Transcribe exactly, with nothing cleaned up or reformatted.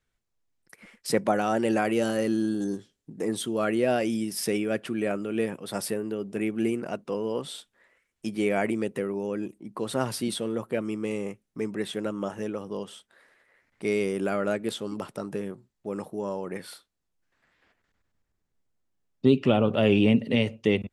Se paraba en el área del, en su área y se iba chuleándole, o sea, haciendo dribbling a todos y llegar y meter gol y cosas así son los que a mí me, me impresionan más de los dos, que la verdad que son bastante buenos jugadores. Sí, claro, ahí en, este,